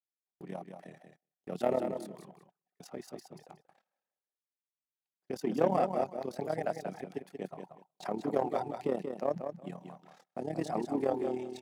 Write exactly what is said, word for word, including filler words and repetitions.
우리 앞에 여전한 모습으로 서 있었습니다. 그래서 이 영화가 또 생각이 났어요. 해피투게더. 장국영과 함께 했던 이 영화. 만약에 장국영이